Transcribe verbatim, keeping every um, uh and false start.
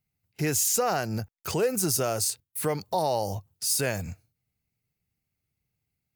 His Son cleanses us from all sin.